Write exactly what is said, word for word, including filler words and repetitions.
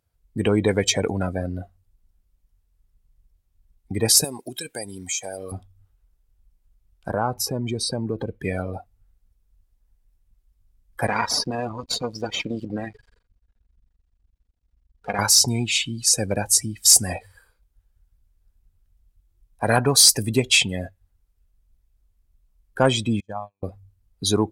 Kdo jde večer unaven? Kde jsem utrpením šel? Rád jsem, že jsem dotrpěl. Krásného, co v zašlých dnech, krásnější se vrací v snech. Radost vděčně, každý žal z ruk